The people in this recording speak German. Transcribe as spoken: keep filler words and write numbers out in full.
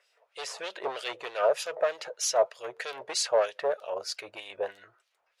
Es wird im Regionalverband Saarbrücken bis heute ausgegeben.